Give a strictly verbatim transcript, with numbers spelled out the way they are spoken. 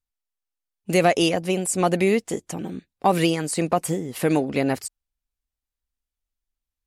Det var Edvin som hade bjudit dit honom, av ren sympati förmodligen efter